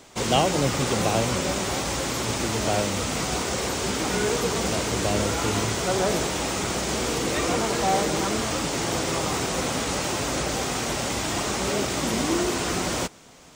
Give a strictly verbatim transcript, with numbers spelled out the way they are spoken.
Đó cho nên không chừng bài không chừng bài chừng bài đầu tiên